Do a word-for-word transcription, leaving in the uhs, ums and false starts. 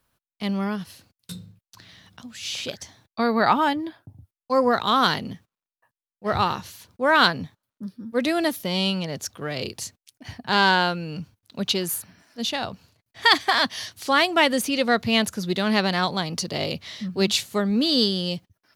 And we're off. Oh, shit. Or we're on. Or we're on. We're off. We're on. Mm-hmm. We're doing a thing, and it's great. Um, which is the show. Flying by the seat of our pants because we don't have an outline today, mm-hmm. which for me